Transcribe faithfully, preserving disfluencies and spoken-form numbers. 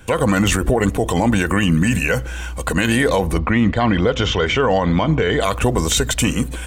Zuckerman is reporting for Columbia Green Media. A committee of the Greene County Legislature on Monday, October the sixteenth,